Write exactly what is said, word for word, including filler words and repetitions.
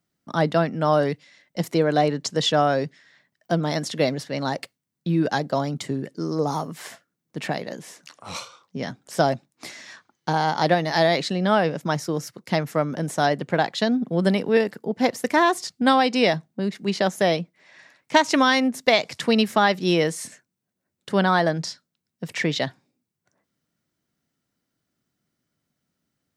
I don't know if they're related to the show, on my Instagram just being like, you are going to love The Traitors. Oh. Yeah. So uh, I don't know. I don't actually know if my source came from inside the production or the network or perhaps the cast. No idea. We, we shall see. Cast your minds back twenty-five years to an island of treasure.